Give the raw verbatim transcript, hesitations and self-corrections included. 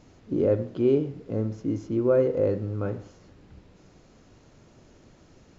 A M K M C C Y and MICE